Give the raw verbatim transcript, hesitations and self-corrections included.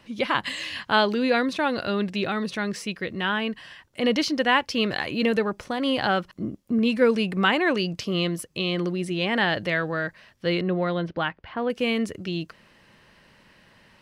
Yeah. Uh, Louis Armstrong owned the Armstrong Secret Nine. In addition to that team, you know, there were plenty of Negro League minor league teams in Louisiana. There were the New Orleans Black Pelicans, the